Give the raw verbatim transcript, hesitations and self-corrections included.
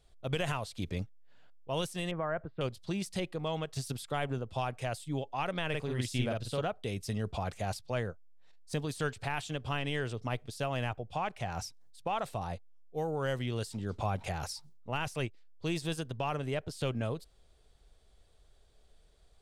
a bit of housekeeping. While listening to any of our episodes, please take a moment to subscribe to the podcast. You will automatically receive episode updates in your podcast player. Simply search Passionate Pioneers with Mike Biselli in Apple Podcasts, Spotify, or wherever you listen to your podcasts. Lastly, please visit the bottom of the episode notes